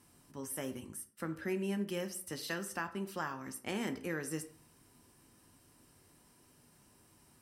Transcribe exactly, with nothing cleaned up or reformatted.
savings, from premium gifts to show-stopping flowers and irresistible